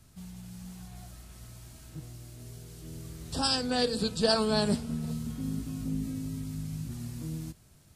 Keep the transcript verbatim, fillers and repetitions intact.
Time, ladies and gentlemen.